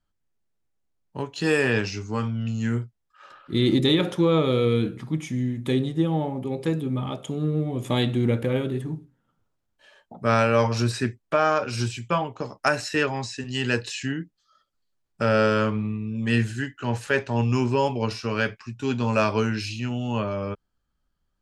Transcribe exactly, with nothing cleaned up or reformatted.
Ok, je vois mieux. Et, et d'ailleurs, toi, euh, du coup, tu as une idée en, en tête de marathon, enfin, et de la période et tout? Bah alors, je sais pas, je suis pas encore assez renseigné là-dessus. Euh, mais vu qu'en fait, en novembre, je serai plutôt dans la région.